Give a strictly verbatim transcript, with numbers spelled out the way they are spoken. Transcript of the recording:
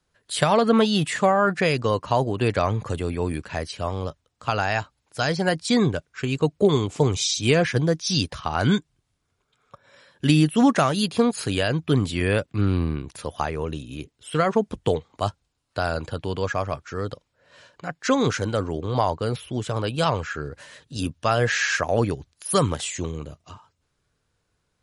瞧了这么一圈，这个考古队长可就犹豫开枪了。看来啊，咱现在进的是一个供奉邪神的祭坛。李组长一听此言，顿觉嗯，此话有理。虽然说不懂吧，但他多多少少知道，那正神的容貌跟塑像的样式一般少有这么凶的啊。